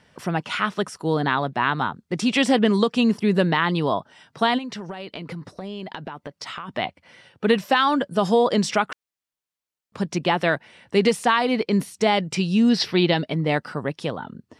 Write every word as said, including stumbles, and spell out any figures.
from a Catholic school in Alabama. The teachers had been looking through the manual, planning to write and complain about the topic, but had found the whole instruction put together. They decided instead to use freedom in their curriculum.